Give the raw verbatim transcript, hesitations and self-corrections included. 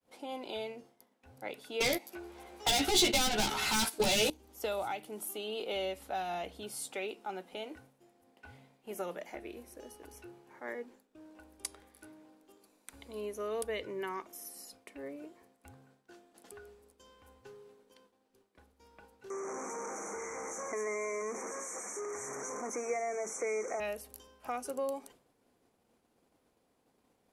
pin in right here. And I push it down about halfway so I can see if uh, he's straight on the pin. He's a little bit heavy, so this is hard. And he's a little bit not straight. And then once you get him as straight as possible,